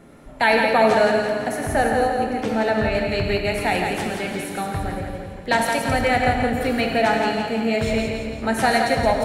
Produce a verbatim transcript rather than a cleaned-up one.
Tied powder असं सर्व इथे तुम्हाला मिळेल वेगवेगळ्या साईजेसमध्ये डिस्काउंटमध्ये. प्लास्टिकमध्ये आता कुल्फी मेकर आहे. इथे हे असे मसाल्याचे बॉक्स